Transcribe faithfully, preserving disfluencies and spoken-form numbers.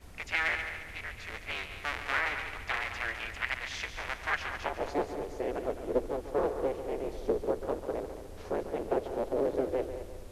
Super confident, fruit and vegetables,